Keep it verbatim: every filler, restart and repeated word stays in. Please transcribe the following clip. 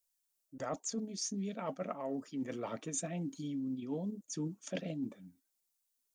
Dazu müssen wir aber auch in der Lage sein, die Union zu verändern.